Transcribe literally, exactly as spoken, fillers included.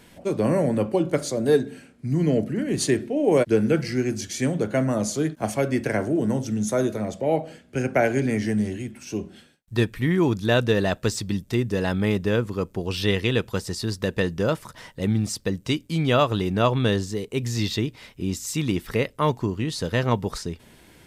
D'un, on n'a pas le personnel, nous non plus, et c'est pas de notre juridiction de commencer à faire des travaux au nom du ministère des Transports, préparer l'ingénierie, tout ça. De plus, au-delà de la possibilité de la main-d'œuvre pour gérer le processus d'appel d'offres, la municipalité ignore les normes exigées et si les frais encourus seraient remboursés.